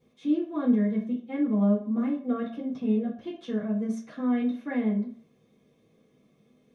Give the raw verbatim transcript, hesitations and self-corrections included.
She wondered if the envelope might not contain a picture of this kind friend.